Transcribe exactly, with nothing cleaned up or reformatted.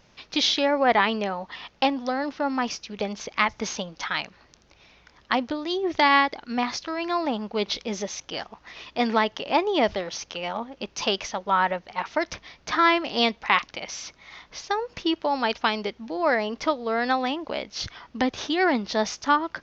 to share what I know and learn from my students at the same time. I believe that mastering a language is a skill, and like any other skill, it takes a lot of effort, time, and practice. Some people might find it boring to learn a language, but here in Just Talk,